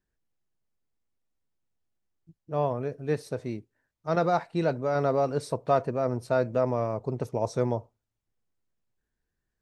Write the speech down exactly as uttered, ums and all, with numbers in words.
اه ل- لسه فيه. انا بقى احكي لك بقى، انا بقى القصه بتاعتي بقى من ساعه بقى ما كنت في العاصمه.